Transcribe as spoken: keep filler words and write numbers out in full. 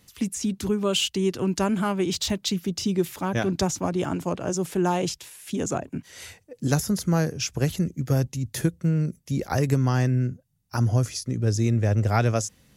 explizit drüber steht. Und dann habe ich ChatGPT gefragt ja. und das war die Antwort. Also vielleicht vier Seiten. Lass uns mal sprechen über die Tücken, die allgemein am häufigsten übersehen werden, gerade was